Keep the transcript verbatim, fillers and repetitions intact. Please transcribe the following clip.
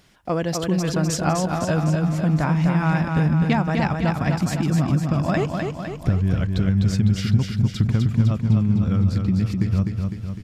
Aber das Aber tun das wir sonst auch. auch ähm, von daher, äh, ja, war der Ablauf eigentlich wie immer und bei euch. Da wir aktuell ein bisschen mit Schnupfen zu kämpfen hatten, äh, sind die Nächte gerade